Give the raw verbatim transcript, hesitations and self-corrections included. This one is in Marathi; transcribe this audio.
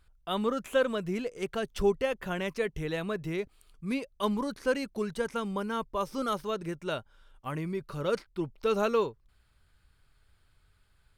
अमृतसरमधील एका छोट्या खाण्याच्या ठेल्यामध्ये मी अमृतसरी कुलच्याचा मनापासून आस्वाद घेतला आणि मी खरंच तृप्त झालो.